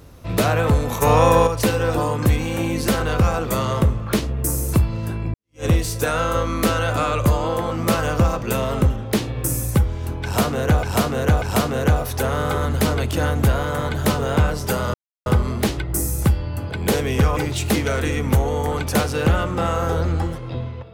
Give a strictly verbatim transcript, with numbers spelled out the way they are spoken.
برای اون خاطره ها میزنه قلبم، دیگه نیستم من الان من قبلا. همه رفت همه رفت همه رفتن، همه کندن همه از دم. نمیاد هیچ کی ولی منتظرم من.